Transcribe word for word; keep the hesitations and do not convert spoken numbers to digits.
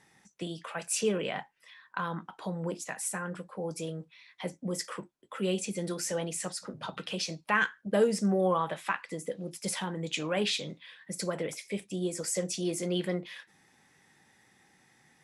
the criteria um, upon which that sound recording has was cr created, and also any subsequent publication. That those more are the factors that would determine the duration as to whether it's fifty years or seventy years, and even